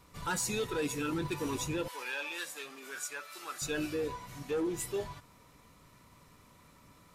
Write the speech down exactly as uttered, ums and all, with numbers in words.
Ha sido tradicionalmente conocida por el alias de Universidad Comercial de Deusto.